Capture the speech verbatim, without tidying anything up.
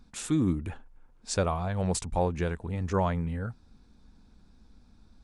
"Food," said I, almost apologetically, and drawing near.